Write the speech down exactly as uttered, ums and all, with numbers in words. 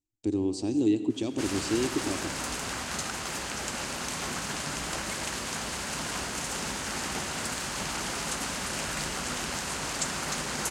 Pero, ¿sabes? Lo había escuchado, pero no sé de qué trata.